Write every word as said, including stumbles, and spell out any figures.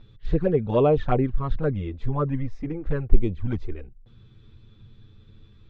সেখানে গলায় শাড়ির ফাঁস লাগিয়ে ঝুমা দেবী সিলিং ফ্যান থেকে ঝুলেছিলেন।